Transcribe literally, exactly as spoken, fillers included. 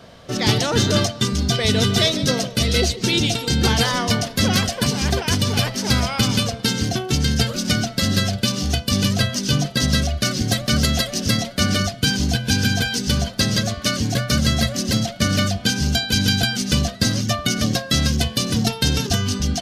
Canoso, pero tengo el espíritu parado.